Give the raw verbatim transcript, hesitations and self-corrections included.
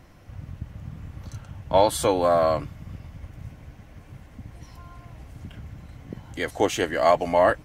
Also, uh, yeah, of course, you have your album art.